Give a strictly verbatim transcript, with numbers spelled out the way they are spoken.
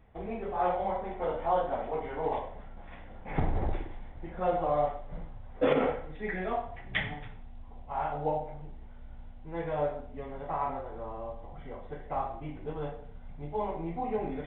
We need to buy one more thing for the pallet jack. What do you know? Because uh， 你是这个？啊，我那个有那个大的那个东西哦 ，six thousand 币，对不对？你不能，你不用你的。